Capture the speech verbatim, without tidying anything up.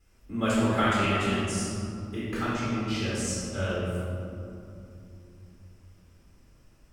much more conscientious, conscientious of